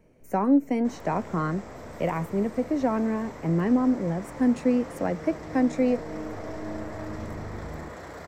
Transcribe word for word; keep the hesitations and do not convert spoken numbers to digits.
songfinch dot com. It asked me to pick a genre, and my mom loves country, so I picked country.